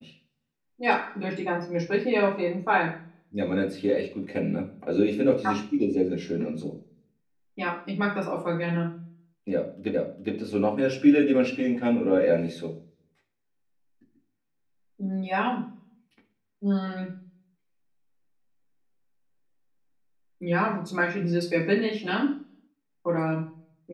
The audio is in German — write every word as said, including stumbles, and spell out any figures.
Ja, durch die ganzen Gespräche hier auf jeden Fall. Ja, man lernt sich hier echt gut kennen, ne? Also ich finde auch diese Ja, Spiele sehr, sehr schön und so. ja, ich mag das auch voll gerne. Ja, gibt, ja. Gibt es so noch mehr Spiele, die man spielen kann oder eher nicht so? Mm, Ja, mm, ja, zum Beispiel dieses Wer bin ich, ne? Oder